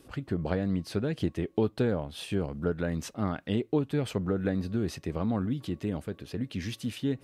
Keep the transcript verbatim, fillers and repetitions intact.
appris que Brian Mitsoda, qui était auteur sur Bloodlines un et auteur sur Bloodlines deux, et c'était vraiment lui qui était, en fait, c'est lui qui justifiait